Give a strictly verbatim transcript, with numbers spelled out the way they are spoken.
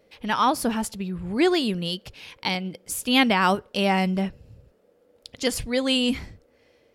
And it also has to be really unique and stand out and just really